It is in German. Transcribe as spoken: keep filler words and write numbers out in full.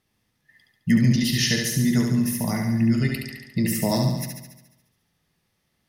Jugendliche schätzen wiederum vor allem Lyrik in Form